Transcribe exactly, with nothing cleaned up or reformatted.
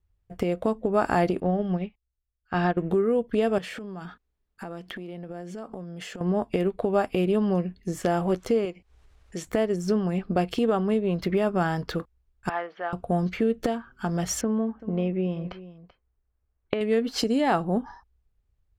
naateekwa kuba ari omwe ahari gurupu y'abashuma abatwire nibaza omu mishomo erikuba eri omu za hoteeri zitari zimwe bakiibamu ebintu by'abantu ahari za kompyuta, amasimu n'ebindi. Ebyo bikiri aho